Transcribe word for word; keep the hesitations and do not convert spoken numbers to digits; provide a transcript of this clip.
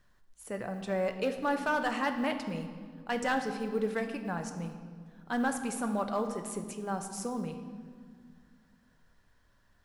said Andrea. "If my father had met me, I doubt if he would have recognized me. I must be somewhat altered since he last saw me."